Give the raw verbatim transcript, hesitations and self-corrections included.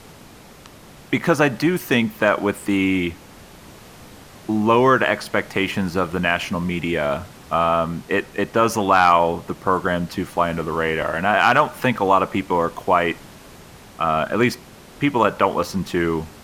because I do think that with the lowered expectations of the national media, um, it, it does allow the program to fly under the radar. And I, I don't think a lot of people are quite, uh, at least people that don't listen to